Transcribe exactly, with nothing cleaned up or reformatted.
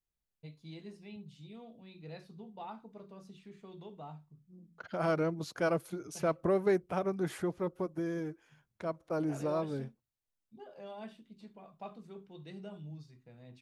É que eles vendiam o ingresso do barco pra tu assistir o show do barco. Caramba, os caras fi- se aproveitaram do show pra poder Cara, eu capitalizar, velho. acho. Não, eu acho que, tipo, pra tu ver o poder da música, né?